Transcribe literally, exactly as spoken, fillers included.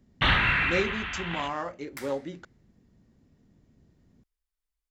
Maybe tomorrow it will be